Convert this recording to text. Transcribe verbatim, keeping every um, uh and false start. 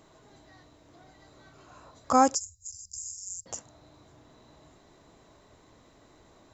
катя ст